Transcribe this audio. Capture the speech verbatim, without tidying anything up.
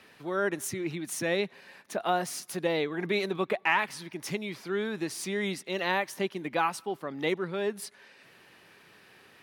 word and see what he would say to us today. We're going to be in the book of Acts as we continue through this series in Acts, taking the gospel from neighborhoods